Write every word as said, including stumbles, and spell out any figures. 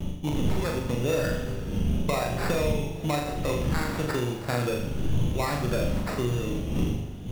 you can do everything there. But so much of constantly kind of lines of that to